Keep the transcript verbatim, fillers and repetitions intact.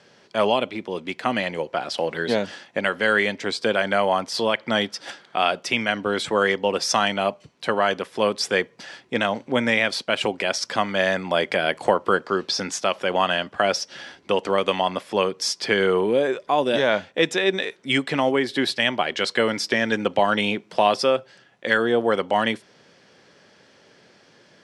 A lot of people have become annual pass holders yeah. and are very interested. I know on select nights, uh, team members who are able to sign up to ride the floats, they, you know, when they have special guests come in, like uh, corporate groups and stuff they want to impress, they'll throw them on the floats too. Uh, all that. Yeah. It's in, you can always do standby. Just go and stand in the Barney Plaza area where the Barney